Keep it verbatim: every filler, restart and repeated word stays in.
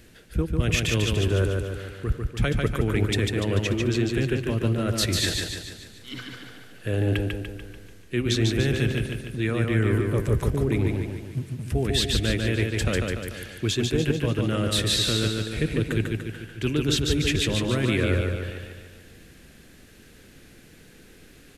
Phil Bunch tells me that re- tape recording technology was invented by the Nazis. And it was invented, the idea of recording voice to magnetic tape was invented by the Nazis so that Hitler could deliver speeches on radio.